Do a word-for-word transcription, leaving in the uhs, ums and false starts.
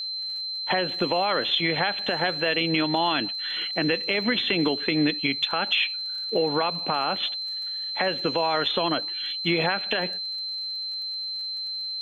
has the virus. You have to have that in your mind, and that every single thing that you touch or rub past has the virus on it. You have to